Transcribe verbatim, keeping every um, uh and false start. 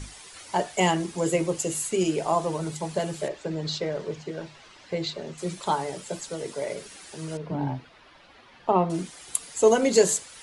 uh, and was able to see all the wonderful benefits and then share it with your patients, your clients. That's really great. I'm really glad. Mm. Um, so let me just